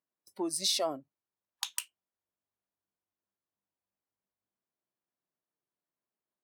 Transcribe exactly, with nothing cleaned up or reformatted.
position.